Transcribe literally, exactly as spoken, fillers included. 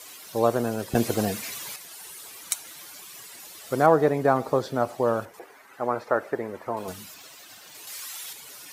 eleven and a tenth of an inch. But now we're getting down close enough where I want to start fitting the tone ring.